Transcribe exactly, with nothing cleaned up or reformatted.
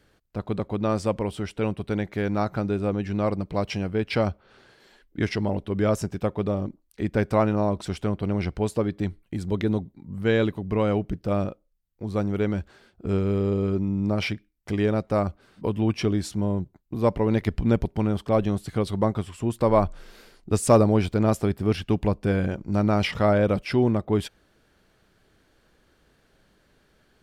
Tako da kod nas zapravo su još trenutno te neke naknade za međunarodna plaćanja veća. Još ću malo to objasniti, tako da i taj trajni nalog se još trenutno ne može postaviti. I zbog jednog velikog broja upita u zadnje vrijeme e, naših klijenata odlučili smo zapravo neke nepotpune usklađenosti hrvatskog bankarskog sustava da sada možete nastaviti vršiti uplate na naš H R račun na koji